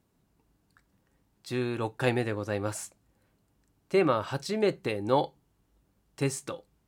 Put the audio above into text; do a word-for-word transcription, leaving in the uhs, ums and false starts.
じゅうろっかいめでございます。テーマは初めてのテスト